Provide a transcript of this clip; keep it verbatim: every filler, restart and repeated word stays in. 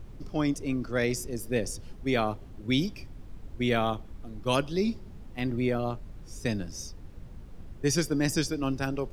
point in grace is this: we are weak, we are ungodly, and we are sinners. This is the message that Nontando